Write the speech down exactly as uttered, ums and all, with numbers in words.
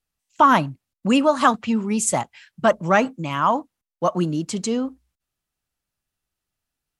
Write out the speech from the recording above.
Fine, we will help you reset. But right now, what we need to do